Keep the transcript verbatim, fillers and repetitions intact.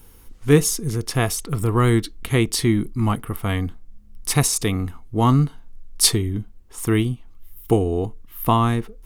This is a test of the Rode K two microphone. Testing one, two, three, four, five,